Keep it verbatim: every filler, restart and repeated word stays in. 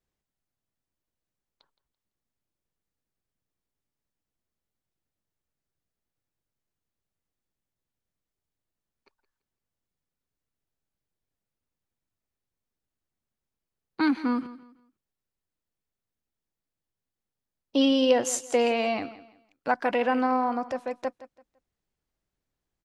Ujú. Y este, la carrera no, no te afecta.